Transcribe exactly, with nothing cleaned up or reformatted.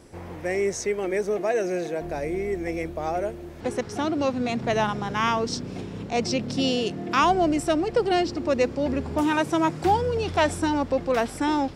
Bem em cima mesmo, várias vezes já caí, ninguém para. A percepção do movimento Pedala Manaus é de que há uma omissão muito grande do poder público com relação à comunicação à população